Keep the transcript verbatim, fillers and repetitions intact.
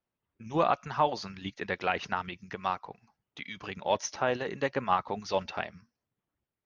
Nur Attenhausen liegt in der gleichnamigen Gemarkung, die übrigen Ortsteile in der Gemarkung Sontheim.